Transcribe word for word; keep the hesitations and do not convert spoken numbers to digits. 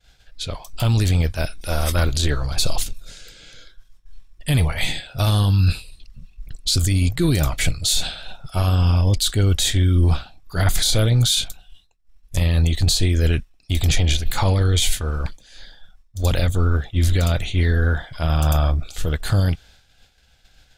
So I'm leaving it that, uh, that at zero myself. Anyway, um, so the G U I options. Uh, let's go to graphic settings, and you can see that it you can change the colors for whatever you've got here uh, for the current